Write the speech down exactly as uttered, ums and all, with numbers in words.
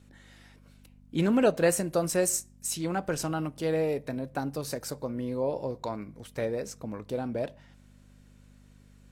Y número tres, entonces, si una persona no quiere tener tanto sexo conmigo o con ustedes, como lo quieran ver,